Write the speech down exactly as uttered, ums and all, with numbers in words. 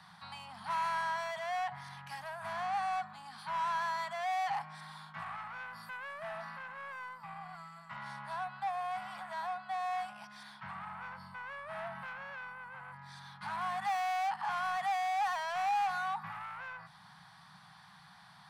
me harder, gotta love me harder. Ooh, love me, love me. Ooh, harder, harder.